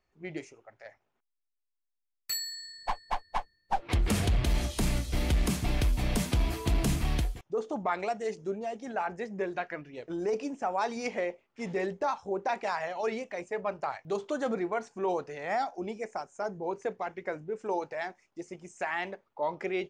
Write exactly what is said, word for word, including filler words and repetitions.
Video शुरू करते हैं। दोस्तों बांग्लादेश दुनिया की लार्जेस्ट डेल्टा कंट्री है, लेकिन सवाल ये है कि डेल्टा होता क्या है और ये कैसे बनता है। दोस्तों जब रिवर्स फ्लो होते हैं उन्हीं के साथ साथ बहुत से पार्टिकल्स भी फ्लो होते हैं, जैसे कि सैंड, कंक्रीट,